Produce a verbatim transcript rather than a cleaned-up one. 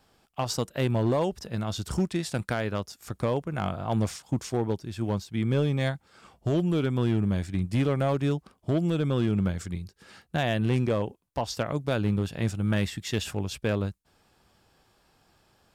Als dat eenmaal loopt en als het goed is, dan kan je dat verkopen. Nou, een ander goed voorbeeld is Who Wants to be a Millionaire. Honderden miljoenen mee verdiend. Deal or No Deal, honderden miljoenen mee verdiend. Nou ja, en Lingo past daar ook bij. Lingo is een van de meest succesvolle spellen